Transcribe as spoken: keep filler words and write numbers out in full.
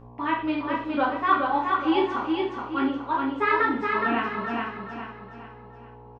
अपार्टमेन्टको सुरक्षा अस्थिर छ अनि अचानक झगडा झगडा